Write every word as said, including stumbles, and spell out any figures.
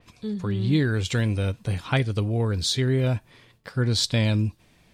mm-hmm. for years during the, the height of the war in Syria, Kurdistan,